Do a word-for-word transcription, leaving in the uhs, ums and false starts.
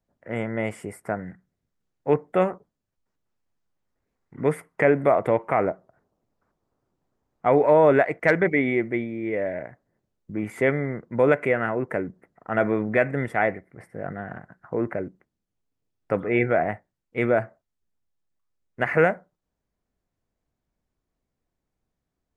ايه ماشي استنى. قطة. بص كلب اتوقع لا. او اه لا الكلب بي بي بيشم. بقولك ايه، انا هقول كلب. انا بجد مش عارف بس انا هقول كلب. طب ايه بقى؟ ايه بقى؟ نحلة.